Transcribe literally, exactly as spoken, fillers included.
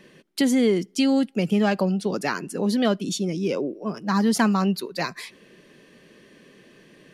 就是几乎每天都在工作这样子，我是没有底薪的业务，嗯，然后就上班族这样。